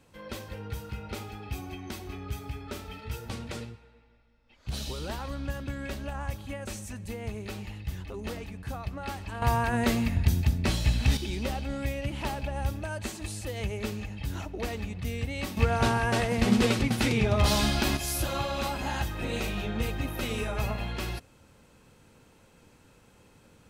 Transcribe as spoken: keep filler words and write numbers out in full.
Well, I remember it like yesterday, the way you caught my eye. You never really had that much to say when you did it right. You make me feel so happy, you make me feel